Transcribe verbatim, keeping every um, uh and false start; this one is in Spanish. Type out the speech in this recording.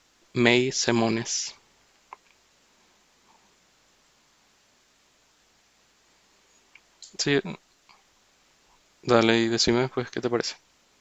May Semones. Sí, dale y decime después qué te parece.